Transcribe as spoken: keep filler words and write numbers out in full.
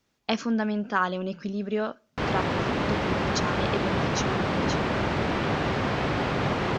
È fondamentale un equilibrio tra profitto commerciale e benefici pubblici.